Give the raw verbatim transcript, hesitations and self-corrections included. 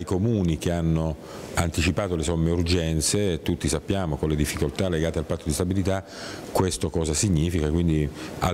I comuni che hanno anticipato le somme urgenze, tutti sappiamo con le difficoltà legate al patto di stabilità questo cosa significa, quindi